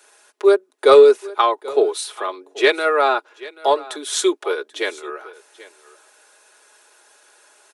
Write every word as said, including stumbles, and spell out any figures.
Upward goeth our course from genera onto supergenera.